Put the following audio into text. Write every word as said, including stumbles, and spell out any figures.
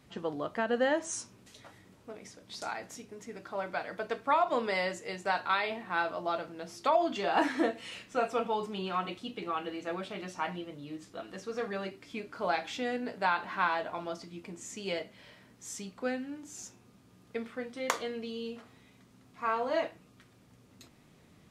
of a look out of this. Let me switch sides so you can see the color better. But the problem is, is that I have a lot of nostalgia. So that's what holds me on to keeping on to these. I wish I just hadn't even used them. This was a really cute collection that had almost, if you can see it, sequins imprinted in the palette.